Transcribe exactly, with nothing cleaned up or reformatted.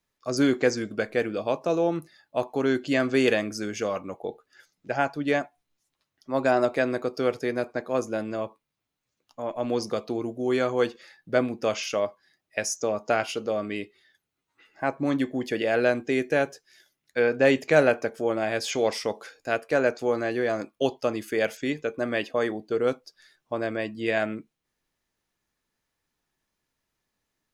az ő kezükbe kerül a hatalom, akkor ők ilyen vérengző zsarnokok. De hát ugye magának ennek a történetnek az lenne a, a, a mozgatórugója, hogy bemutassa ezt a társadalmi, hát mondjuk úgy, hogy ellentétet, de itt kellettek volna ehhez sorsok, tehát kellett volna egy olyan ottani férfi, tehát nem egy hajótörött, hanem egy ilyen